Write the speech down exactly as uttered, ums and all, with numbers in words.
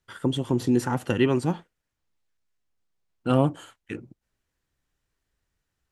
خمسة وخمسين اسعاف تقريبا، صح؟ اه.